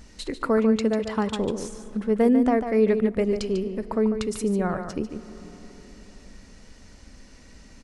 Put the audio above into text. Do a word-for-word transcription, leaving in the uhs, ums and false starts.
according to their titles, and within their grade of nobility according to seniority.